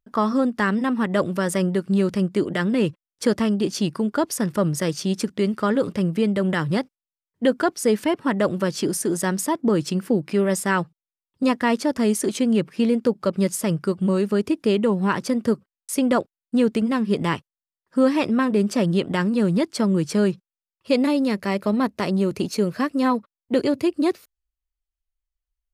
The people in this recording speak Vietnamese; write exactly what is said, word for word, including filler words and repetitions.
có hơn tám năm hoạt động và giành được nhiều thành tựu đáng nể, trở thành địa chỉ cung cấp sản phẩm giải trí trực tuyến có lượng thành viên đông đảo nhất. Được cấp giấy phép hoạt động và chịu sự giám sát bởi chính phủ Curaçao. Nhà cái cho thấy sự chuyên nghiệp khi liên tục cập nhật sảnh cược mới với thiết kế đồ họa chân thực, sinh động, nhiều tính năng hiện đại, hứa hẹn mang đến trải nghiệm đáng nhớ nhất cho người chơi. Hiện nay nhà cái có mặt tại nhiều thị trường khác nhau, được yêu thích nhất